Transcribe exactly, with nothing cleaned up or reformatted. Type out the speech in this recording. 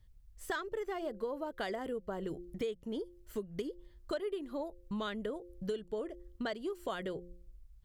సాంప్రదాయ గోవా కళారూపాలు దేక్ని, ఫుగ్డి, కొరిడిన్హో, మాండో, దుల్పోడ్ మరియు ఫాడో.